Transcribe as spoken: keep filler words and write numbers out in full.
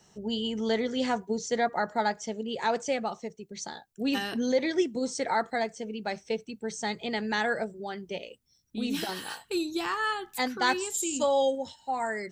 We literally have boosted up our productivity, I would say about fifty percent. We've uh, literally boosted our productivity by fifty percent in a matter of one day. We've yeah, done that. Yeah, it's and crazy. That's so hard